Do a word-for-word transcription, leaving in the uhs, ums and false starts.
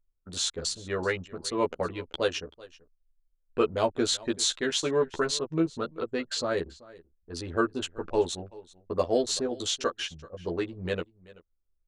discussing the arrangements of a party of pleasure. But Malchus could scarcely repress a movement of anxiety as he heard this proposal for the wholesale destruction of the leading men of